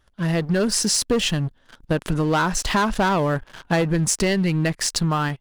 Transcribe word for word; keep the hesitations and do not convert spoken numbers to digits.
I had no suspicion that for the last half hour I had been standing next to my